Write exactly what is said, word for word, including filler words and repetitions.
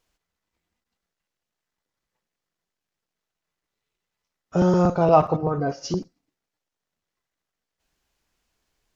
Eh, kalau akomodasi,